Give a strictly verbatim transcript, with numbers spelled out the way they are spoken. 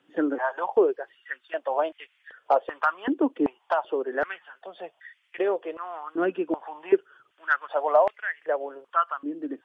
es el realojo de casi seiscientos veinte asentamientos que está sobre la mesa. Entonces creo que no, no hay que confundir una cosa con la otra, es la voluntad también del